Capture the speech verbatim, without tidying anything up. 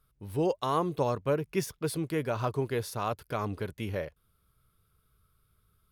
وہ عام طور پر کس قسم کے گاہکوں کے ساتھ کام کرتی ہے؟